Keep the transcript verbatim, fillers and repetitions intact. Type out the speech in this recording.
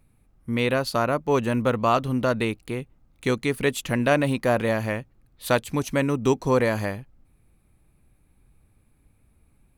ਮੇਰਾ ਸਾਰਾ ਭੋਜਨ ਬਰਬਾਦ ਹੁੰਦਾ ਦੇਖ ਕੇ ਕਿਉਂਕਿ ਫਰਿੱਜ ਠੰਢਾ ਨਹੀਂ ਕਰ ਰਿਹਾ ਹੈ, ਸੱਚਮੁੱਚ ਮੈਨੂੰ ਦੁੱਖ ਹੋ ਰਿਹਾ ਹੈ।